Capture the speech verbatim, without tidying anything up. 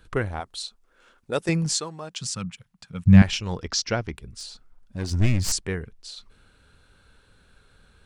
Perhaps nothing so much a subject of national extravagance as these spirits.